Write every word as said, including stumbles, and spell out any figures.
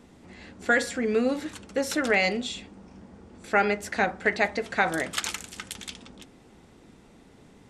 First, remove the syringe from its co- protective covering.